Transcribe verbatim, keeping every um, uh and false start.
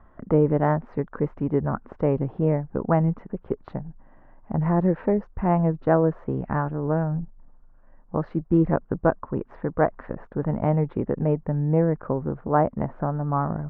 David answered Christy did not stay to hear, but went into the kitchen and had her first pang of jealousy out alone, while she beat up the buckwheats for breakfast with an energy that made them miracles of lightness on the morrow.